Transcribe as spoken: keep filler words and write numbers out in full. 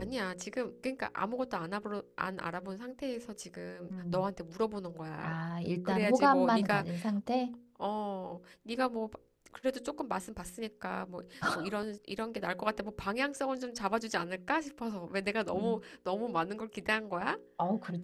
아니야, 지금 그러니까 아무것도 안 알아보, 안 알아본 상태에서 지금 음. 너한테 물어보는 거야. 아, 일단 그래야지 뭐 호감만 네가 가는 상태? 어, 네가 뭐 그래도 조금 맛은 봤으니까 뭐, 뭐 이런 이런 게 나을 것 같아. 뭐 방향성을 좀 잡아주지 않을까 싶어서. 왜 내가 너무 음. 너무 많은 걸 기대한 거야? 어, 그렇지.